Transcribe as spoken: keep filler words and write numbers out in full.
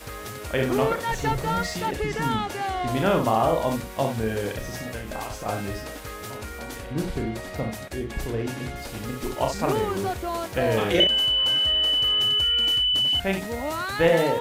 Og jeg må nok altså, jeg må sige, at det, sådan, det minder jo meget om, om øh, altså sådan en bare starte med om, om et andet spil, som øh, Play Entertainment jo også har lavet. Øh, Henk, hvad,